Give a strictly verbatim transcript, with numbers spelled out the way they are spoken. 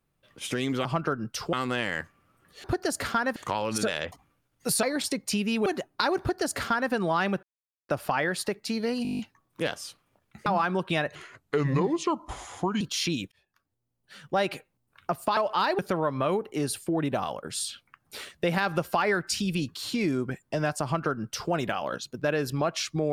Streams one hundred twenty down there. Put this kind of call it a so, day. The Fire Stick T V would I would put this kind of in line with the Fire Stick T V. Yes. How I'm looking at it, and those are pretty cheap. Like a Fire Eye with the remote is forty dollars. They have the Fire T V Cube, and that's one hundred twenty dollars, but that is much more